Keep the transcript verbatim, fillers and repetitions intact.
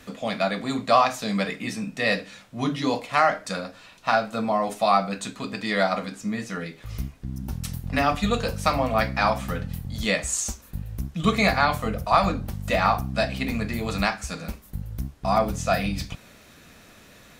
the point that it will die soon but it isn't dead, would your character have the moral fibre to put the deer out of its misery? Now if you look at someone like Alfred, yes. Looking at Alfred, I would doubt that hitting the deer was an accident. I would say he's